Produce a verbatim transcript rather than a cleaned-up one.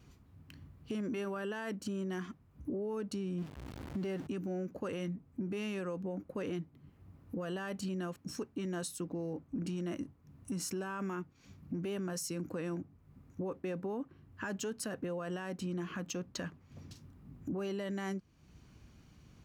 Himɓe wala diina wodi nder Ibonko'en be Yorubonko'en wala diina fuɗɗi nastugo diina Islama be Masinko'en, woɓɓe bo ha jotta ɓe wala diina ha jotta. Wailana